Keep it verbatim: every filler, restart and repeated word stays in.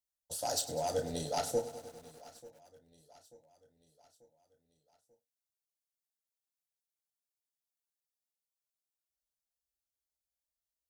مصطفى اسمه عامر منيب، عارفه؟